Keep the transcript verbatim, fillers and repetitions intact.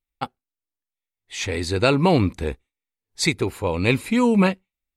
Ah. Scese dal monte, si tuffò nel fiume